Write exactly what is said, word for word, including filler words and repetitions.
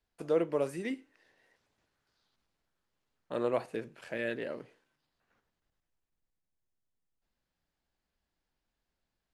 في الدوري البرازيلي. انا رحت بخيالي قوي.